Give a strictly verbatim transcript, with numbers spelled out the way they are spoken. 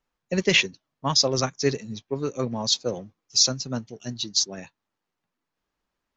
In addition, Marcel has acted in his brother Omar's film "The Sentimental Engine Slayer".